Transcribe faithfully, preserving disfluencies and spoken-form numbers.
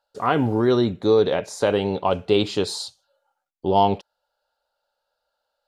I'm really good at setting audacious long